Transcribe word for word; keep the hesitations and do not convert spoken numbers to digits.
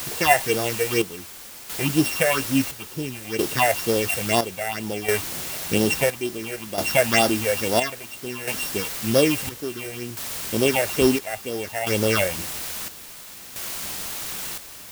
profit on delivery. We just charge you for the cooling what it costs us and not to buy more. And it's going to be delivered by somebody who has a lot of experience, that knows what they're doing, and they're going to feed it like they were hauling their own.